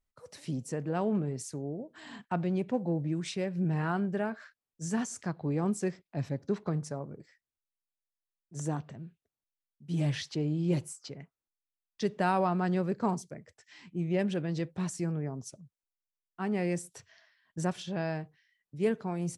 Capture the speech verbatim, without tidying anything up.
kotwicę dla umysłu, aby nie pogubił się w meandrach zaskakujących efektów końcowych. Zatem bierzcie i jedzcie. Czytałam Aniowy konspekt i wiem, że będzie pasjonująco. Ania jest zawsze wielką inspiracją